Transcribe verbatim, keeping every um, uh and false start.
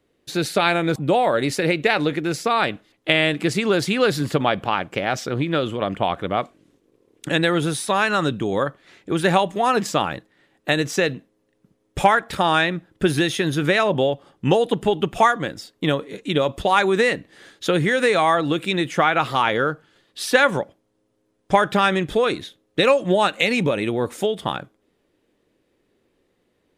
this sign on his door. And he said, hey, Dad, look at this sign. And because he, he listens to my podcast, so he knows what I'm talking about. And there was a sign on the door. It was a help wanted sign. And it said, part-time positions available, multiple departments, you know, you know, apply within. So here they are looking to try to hire several part-time employees. They don't want anybody to work full-time.